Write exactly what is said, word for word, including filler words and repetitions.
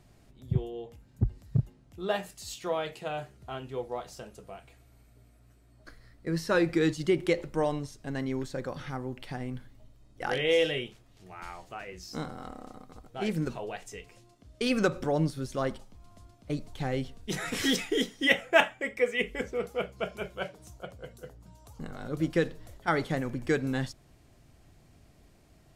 your left striker and your right centre-back. It was so good. You did get the bronze, and then you also got Harold Kane. Yikes. Really? Wow, that is, uh, that even is the, poetic. Even the bronze was like eight K. Yeah, because he was a Benevento. No, it'll be good. Harry Kane will be good in this.